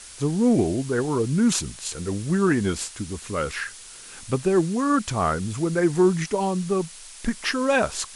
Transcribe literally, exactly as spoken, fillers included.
As a rule, they were a nuisance and a weariness to the flesh, but there were times when they verged on the picturesque.